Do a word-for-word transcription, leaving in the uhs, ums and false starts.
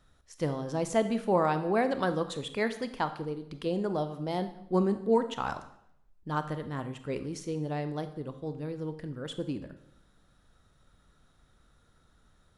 Still, as I said before, I am aware that my looks are scarcely calculated to gain the love of man, woman, or child. Not that it matters greatly, seeing that I am likely to hold very little converse with either.